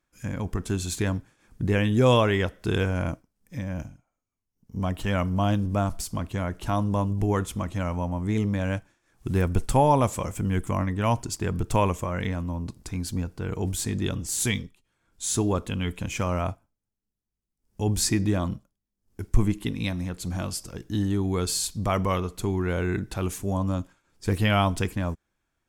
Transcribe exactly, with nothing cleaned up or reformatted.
eh, operativsystem. Det den gör är att eh, eh, man kan göra mindmaps, man kan göra kanban boards, man kan göra vad man vill med det. Och det jag betalar för, för mjukvaran är gratis, det jag betalar för är någonting som heter Obsidian Sync. Så att jag nu kan köra Obsidian på vilken enhet som helst. iOS, bärbara datorer, telefonen. Så jag kan göra anteckningar